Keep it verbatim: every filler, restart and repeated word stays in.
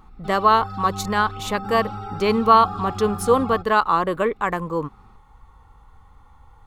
தவா, மச்னா, ஷக்கர், டென்வா மற்றும் சோன்பத்ரா ஆறுகள் அடங்கும்.